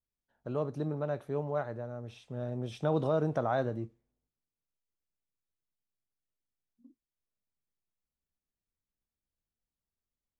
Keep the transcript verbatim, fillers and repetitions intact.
اللي هو بتلم المنهج في يوم واحد، يعني انا مش مش ناوي تغير انت العاده دي.